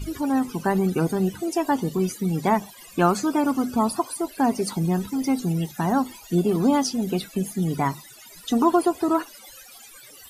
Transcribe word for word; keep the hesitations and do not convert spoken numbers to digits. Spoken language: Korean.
터널 구간은 여전히 통제가 되고 있습니다. 여수대로부터 석수까지 전면 통제 중이니까요. 미리 우회하시는 게 좋겠습니다. 중부고속도로